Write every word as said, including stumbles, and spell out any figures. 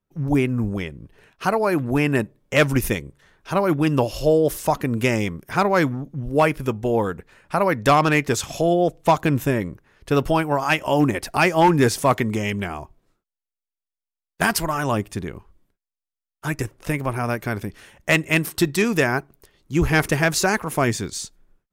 win-win? How do I win at everything? How do I win the whole fucking game? How do I wipe the board? How do I dominate this whole fucking thing to the point where I own it? I own this fucking game now. That's what I like to do. I like to think about how that kind of thing. And and to do that, you have to have sacrifices.